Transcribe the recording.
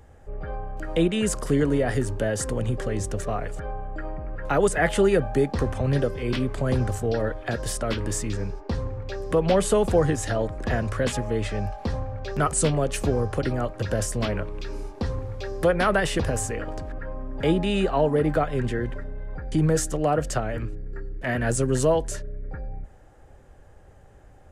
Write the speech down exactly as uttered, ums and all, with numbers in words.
A D is clearly at his best when he plays the five. I was actually a big proponent of A D playing the four at the start of the season, but more so for his health and preservation, not so much for putting out the best lineup. But now that ship has sailed. A D already got injured, he missed a lot of time, and as a result,